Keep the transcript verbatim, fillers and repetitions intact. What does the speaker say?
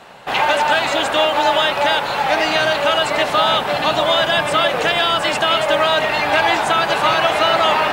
As Glacier Storm with a white cap in the yellow colours, Kafar on the wide outside. Kayazi starts to run. They're inside the final furlong.